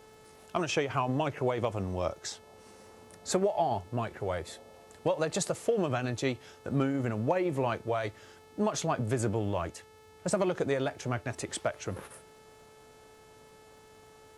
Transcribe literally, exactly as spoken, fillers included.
I'm going to show you how a microwave oven works. So what are microwaves? Well, they're just a form of energy that move in a wave-like way, much like visible light. Let's have a look at the electromagnetic spectrum.